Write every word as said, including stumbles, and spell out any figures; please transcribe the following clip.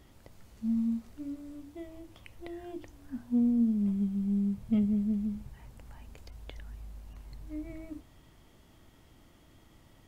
I'd like to join you.